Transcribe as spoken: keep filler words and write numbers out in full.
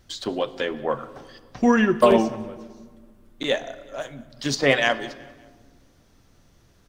to what they were. Who are you replacing oh, them with? Yeah, I'm just saying average.